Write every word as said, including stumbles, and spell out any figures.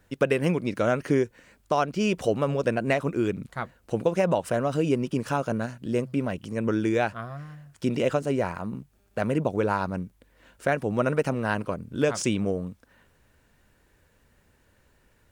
อีกประเด็นให้หงุดหงิดก่อนนั้นคือตอนที่ผมมามัวแต่นัดแนะคนอื่นผมก็แค่บอกแฟนว่าเฮ้ยเย็นนี้กินข้าวกันนะเลี้ยงปีใหม่กินกันบนเรือกินที่ไอคอนสยามแต่ไม่ได้บอกเวลามันแฟนผมวันนั้นไปทำงานก่อนเลิกสี่โมง